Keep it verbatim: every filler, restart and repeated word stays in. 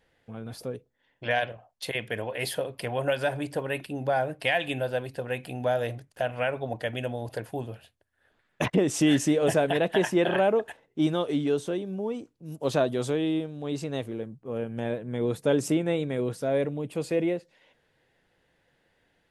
Igual no estoy. Claro, che, pero eso, que vos no hayas visto Breaking Bad, que alguien no haya visto Breaking Bad es tan raro como que a mí no me gusta el fútbol. Sí, sí, o sea, mira que sí es raro y no, y yo soy muy, o sea, yo soy muy cinéfilo, em- eh, me, me gusta el cine y me gusta ver muchas series,